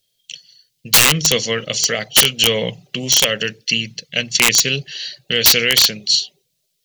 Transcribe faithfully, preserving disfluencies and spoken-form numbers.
John suffered a fractured jaw, two shattered teeth, and facial lacerations.